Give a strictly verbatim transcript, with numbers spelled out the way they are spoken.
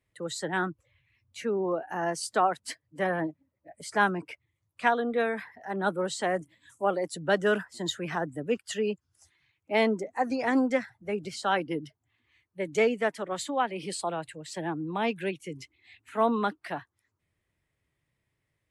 والسلام to uh, start the Islamic calendar. Another said, well, it's Badr since we had the victory. And at the end, they decided the day that Rasul alayhi salatu wasalam migrated from Mecca